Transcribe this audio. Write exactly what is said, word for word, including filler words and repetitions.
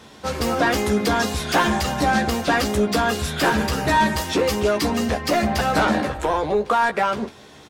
Back to dance, back to dance, shake your bunda, for Mukadam.